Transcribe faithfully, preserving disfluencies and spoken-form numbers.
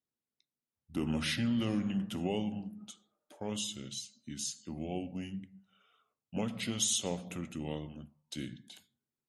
The machine learning development process is evolving much as software development did.